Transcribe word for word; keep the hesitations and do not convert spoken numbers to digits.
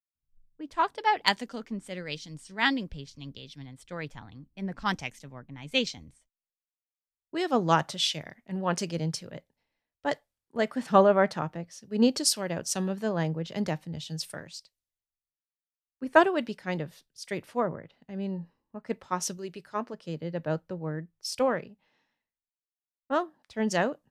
We talked about ethical considerations surrounding patient engagement and storytelling in the context of organizations. We have a lot to share and want to get into it. But like with all of our topics, we need to sort out some of the language and definitions first. We thought it would be kind of straightforward. I mean, what could possibly be complicated about the word story? Well, turns out